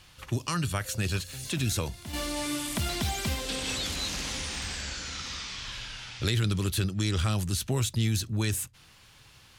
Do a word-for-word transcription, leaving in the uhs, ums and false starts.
who aren't vaccinated to do so. Later in the bulletin, we'll have the sports news with